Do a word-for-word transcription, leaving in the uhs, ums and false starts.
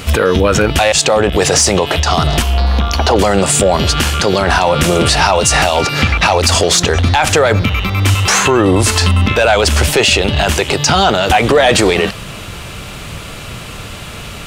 There wasn't. I started with a single katana to learn the forms, to learn how it moves, how it's held, how it's holstered. After I proved that I was proficient at the katana, I graduated.